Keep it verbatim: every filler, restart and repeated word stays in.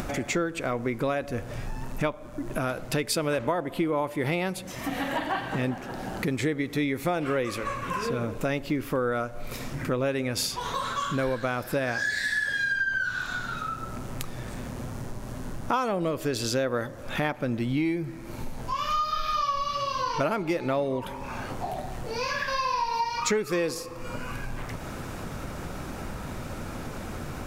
After church, I'll be glad to help uh, take some of that barbecue off your hands and contribute to your fundraiser. So thank you for uh, for letting us know about that. I don't know if this has ever happened to you, but I'm getting old. Truth is,